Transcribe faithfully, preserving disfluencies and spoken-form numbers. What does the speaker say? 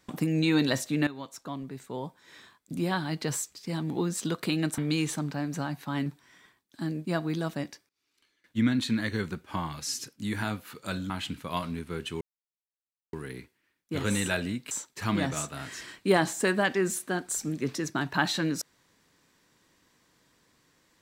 something new unless you know what's gone before. Yeah, I just, yeah, I'm always looking, and for me, sometimes I find, and yeah, we love it. You mentioned Echo of the Past. You have a passion for Art Nouveau jewellery. Yes. René Lalique, tell me yes. about that. Yes, so that is, that's, it is my passion.